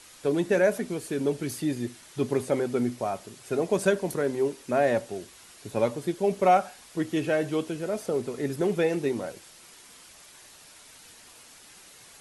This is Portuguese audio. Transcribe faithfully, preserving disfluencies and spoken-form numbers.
Então não interessa que você não precise do processamento do M quatro. Você não consegue comprar o M um na Apple. Você só vai conseguir comprar porque já é de outra geração. Então eles não vendem mais.